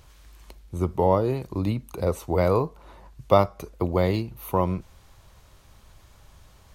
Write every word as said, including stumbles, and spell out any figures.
The boy leaped as well, but away from